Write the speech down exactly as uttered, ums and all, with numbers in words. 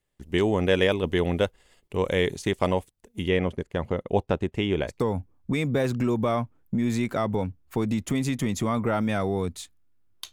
boende eller äldreboende, då är siffran ofta i genomsnitt kanske åtta till tio lek. So, win Best Global Music Album for the twenty twenty-one Grammy Awards.